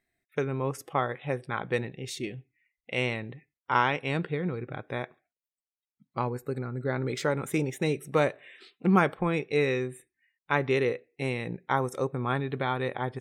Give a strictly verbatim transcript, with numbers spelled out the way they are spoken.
for the most part, has not been an issue. And I am paranoid about that. Always looking on the ground to make sure I don't see any snakes. But my point is, I did it and I was open-minded about it. I just